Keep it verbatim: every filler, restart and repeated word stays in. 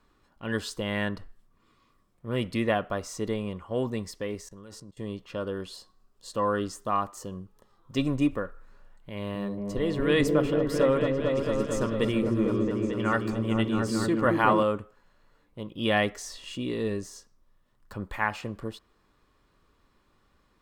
understand, and really do that by sitting and holding space and listening to each other's stories, thoughts, and digging deeper. And today's a really special episode because it's somebody who in our community is super hallowed. And yikes, she is compassion person.